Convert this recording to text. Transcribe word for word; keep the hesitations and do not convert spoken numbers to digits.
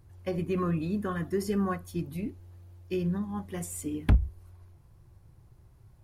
Elle est démolie dans la deuxième moitié du et non remplacée.